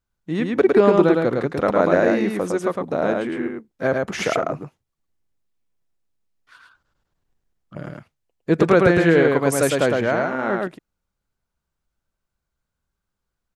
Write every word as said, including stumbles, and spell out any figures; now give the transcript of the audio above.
E brincando, né, cara? Porque trabalhar e fazer faculdade é puxado. É. E tu pretende começar a estagiar?